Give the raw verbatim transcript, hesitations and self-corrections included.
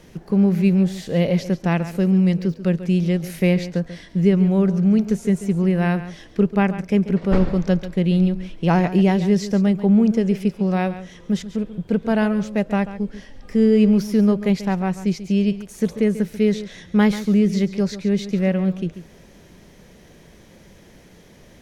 Como vimos esta tarde, foi um momento de partilha, de festa, de amor, de muita sensibilidade por parte de quem preparou com tanto carinho e, e às vezes também com muita dificuldade, mas que prepararam um espetáculo que emocionou quem estava a assistir e que de certeza fez mais felizes aqueles que hoje estiveram aqui.